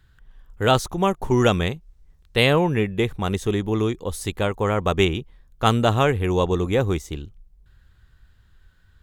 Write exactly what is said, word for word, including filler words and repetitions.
ৰাজকুমাৰ খুৰ্ৰামে তেওঁৰ নিৰ্দেশ মানি চলিবলৈ অস্বীকাৰ কৰাৰ বাবেই কান্দাহাৰ হেৰুৱাবলগীয়া হৈছিল।